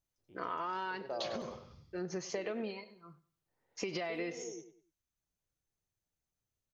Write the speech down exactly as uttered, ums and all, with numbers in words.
No, No. entonces cero miedo. Si ya eres, Sí.